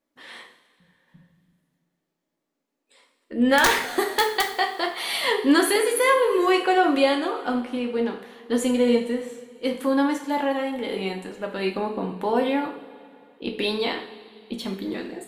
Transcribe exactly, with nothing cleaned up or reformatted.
No, no sé si sea muy colombiano, aunque bueno, los ingredientes, eh, fue una mezcla rara de ingredientes. La pedí como con pollo y piña y champiñones.